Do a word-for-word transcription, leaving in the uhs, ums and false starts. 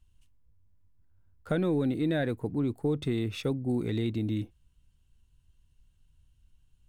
Kano woni inaare ko ɓuri ko toye coggu e leydi ndi.